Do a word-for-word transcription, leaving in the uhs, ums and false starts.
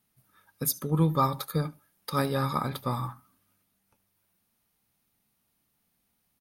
als Bodo Wartke drei Jahre alt war.